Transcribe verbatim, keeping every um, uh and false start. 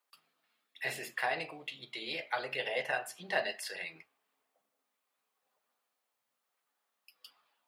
Es ist keine gute Idee, alle Geräte ans Internet zu hängen.